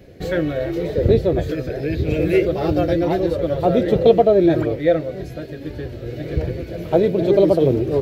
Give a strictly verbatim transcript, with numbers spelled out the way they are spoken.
అది చుక్కల పట్టాలి అది ఇప్పుడు చుక్కల పట్టాలి